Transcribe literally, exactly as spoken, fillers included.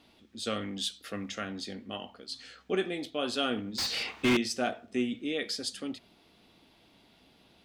zones from transient markers. What it means by zones is that the E X S twenty